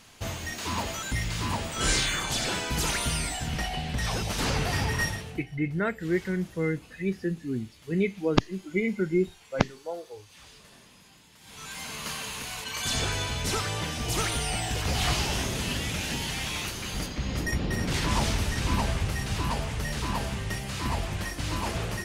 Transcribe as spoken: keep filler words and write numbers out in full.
It did not return for three centuries when it was reintroduced by the Mongols.